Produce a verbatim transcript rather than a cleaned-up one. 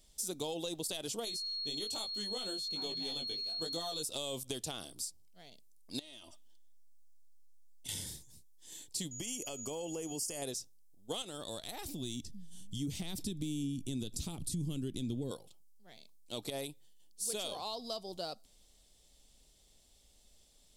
is a gold label status race, then your top three runners can go to the Olympics, go. regardless of their times. Right. Now, to be a gold label status runner or athlete, you have to be in the top two hundred in the world. Right. Okay. Which so, are all leveled up